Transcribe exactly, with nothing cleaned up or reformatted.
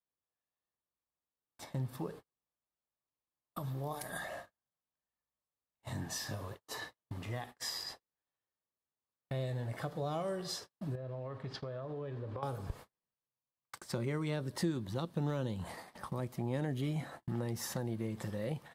ten foot of water. And so it injects. And in a couple hours, that'll work its way all the way to the bottom. So here we have the tubes up and running, collecting energy. Nice sunny day today.